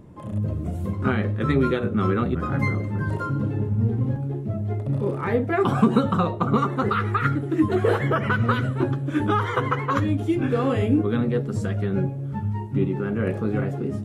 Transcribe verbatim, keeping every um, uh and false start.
Alright, I think we got it. No, we don't use my eyebrow first. Oh, eyebrow? I mean, keep going. We're gonna get the second beauty blender. Right, close your eyes, please.